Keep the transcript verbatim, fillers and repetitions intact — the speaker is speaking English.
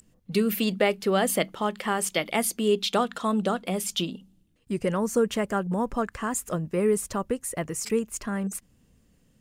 Do feedback to us at podcast at s p h dot com dot s g. You can also check out more podcasts on various topics at The Straits Times